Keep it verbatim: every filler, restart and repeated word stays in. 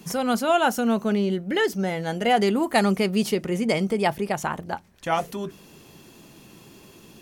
Sono sola, sono con il bluesman Andrea De Luca, nonché vicepresidente di Africa Sarda. Ciao a tutti.